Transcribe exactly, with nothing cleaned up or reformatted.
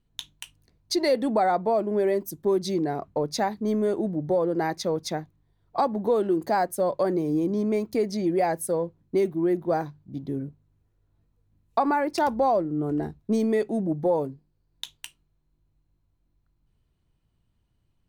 Chinedu gbara bọọlụ nwere ntụpọ ojii na ọcha n'ime ụgbụ bọọlụ na-acha ọcha, ọ bụ goolu nke atọ ọ na-enye n'ime nkeji iri atọ n'egwuregwu a bidoro. Ọmarịcha bọọlụ nọ n'ime ụgbụ bọọlụ.